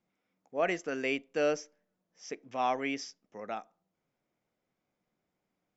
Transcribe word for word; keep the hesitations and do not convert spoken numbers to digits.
what is the latest Sigvaris product